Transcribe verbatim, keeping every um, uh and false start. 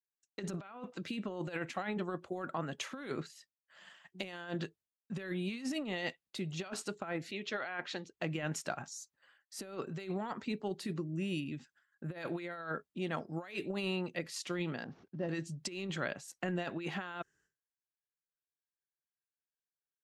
it's about the people that are trying to report on the truth, and they're using it to justify future actions against us. So they want people to believe that we are, you know, right-wing extremists, that it's dangerous, and that we have